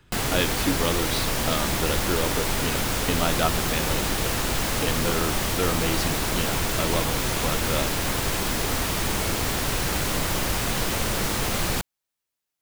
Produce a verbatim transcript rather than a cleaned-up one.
I have two brothers um, that I grew up with, you know, in my adopted family, and they're they're amazing. You know, I love them, but. Uh,